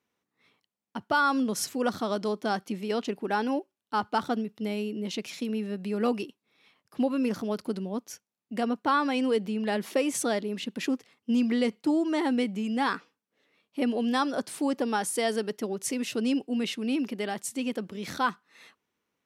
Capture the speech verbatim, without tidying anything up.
הפעם נוספו לחרדות הטבעיות של כולנו, הפחד מפני נשק כימי וביולוגי. כמו במלחמות קודמות, גם הפעם היינו עדים לאלפי ישראלים שפשוט נמלטו מהמדינה. הם אומנם עטפו את המעשה הזה בתירוצים שונים ומשונים כדי להצדיק את הבריחה.